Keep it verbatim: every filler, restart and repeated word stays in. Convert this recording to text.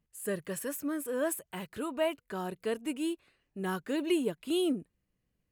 سرکسس منٛز ٲس ایکروبیٹ کارکردگی ناقابل یقین۔